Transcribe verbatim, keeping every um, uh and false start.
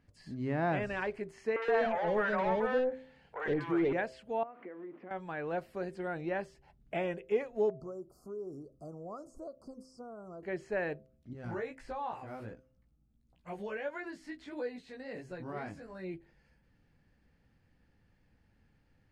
Yes. And I could say that over and over, or do a yes walk every time my left foot hits the ground, yes, and it will break free. And once that concern, like I said, yeah. breaks off Got it. of whatever the situation is, like right. recently,